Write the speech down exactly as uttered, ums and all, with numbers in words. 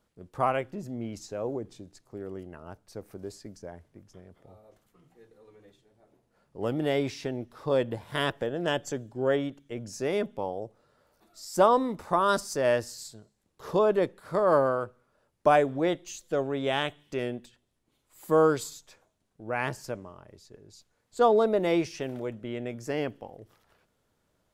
The product is miso, which it's clearly not. So for this exact example. Uh, could elimination happen? Elimination could happen, and that's a great example. Some process could occur by which the reactant first racemizes. So elimination would be an example.